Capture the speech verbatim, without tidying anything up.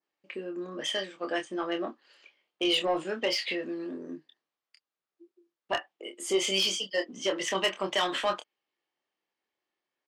Que bon, bah, ça, je regrette énormément et je m'en veux parce que, mmh, bah, c'est c'est difficile de dire parce qu'en fait, quand tu es enfant,